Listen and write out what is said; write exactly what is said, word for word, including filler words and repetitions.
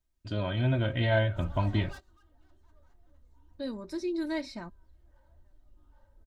真的，因为那个 A I 很方便。对，我最近就在想，